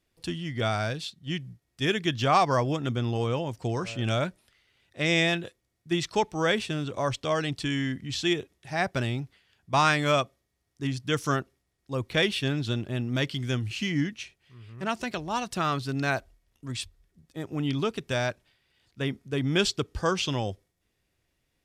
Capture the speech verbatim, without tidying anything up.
to you guys. You did a good job or I wouldn't have been loyal, of course, right. you know. And these corporations are starting to, you see it happening, buying up these different locations and, and making them huge. Mm-hmm. And I think a lot of times in that, when you look at that, they, they miss the personal